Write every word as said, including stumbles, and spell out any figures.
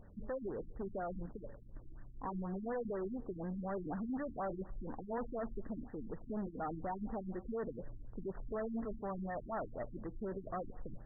thirtieth, two thousand six. On Memorial Day weekend, more than one hundred artists from all across the country descended on downtown Decatur to display and perform their art at the Decatur Art Center.